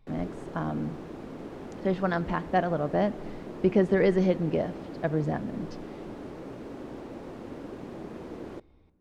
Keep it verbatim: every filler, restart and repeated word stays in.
Um, so I just want to unpack that a little bit, because there is a hidden gift of resentment.